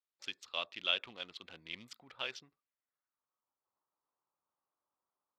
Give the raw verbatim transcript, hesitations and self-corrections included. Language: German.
Aufsichtsrat die Leitung eines Unternehmens gutheißen?